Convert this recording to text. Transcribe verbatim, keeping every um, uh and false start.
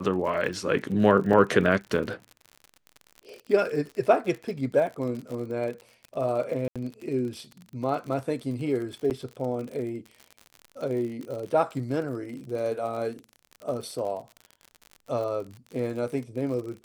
otherwise, like more more connected. Yeah, if, if I could piggyback on on that, uh, and it was my my thinking here is based upon a a, a documentary that I uh, saw, uh, and I think the name of it